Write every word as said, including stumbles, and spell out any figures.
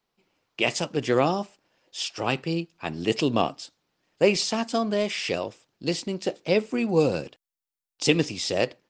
Get Up the Giraffe, Stripey, and Little Mutt. They sat on their shelf listening to every word. Timothy said,